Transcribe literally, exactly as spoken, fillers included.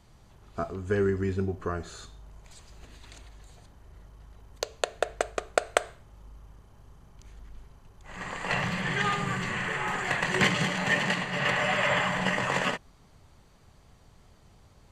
at a very reasonable price.